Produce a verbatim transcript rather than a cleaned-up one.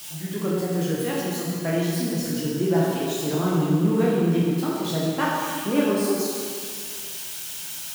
Du tout comme ça que je veux faire, je ne me sentais pas légitime parce que je débarquais, j'étais vraiment une nouvelle, une débutante et je n'avais pas les ressources.